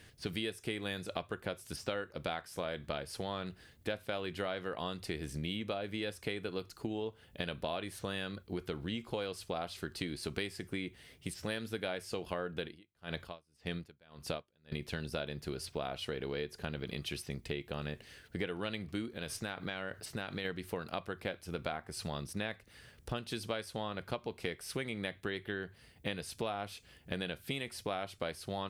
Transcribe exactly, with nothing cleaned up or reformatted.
So V S K lands uppercuts to start, a backslide by Swann, Death Valley driver onto his knee by V S K that looked cool, and a body slam with a recoil splash for two. So basically, he slams the guy so hard that it kind of causes him to bounce up, and then he turns that into a splash right away. It's kind of an interesting take on it. We get a running boot and a snapmare, snapmare before an uppercut to the back of Swann's neck. Punches by Swann, a couple kicks, swinging neck breaker, and a splash, and then a Phoenix splash by Swann